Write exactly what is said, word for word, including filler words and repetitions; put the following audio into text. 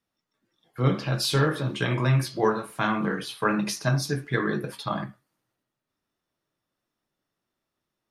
Wood had served on Yuengling's board of founders for an extensive period of time.